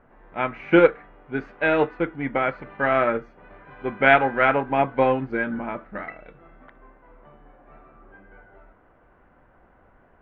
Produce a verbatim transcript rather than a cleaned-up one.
I'm shook. This L took me by surprise. The battle rattled my bones and my pride.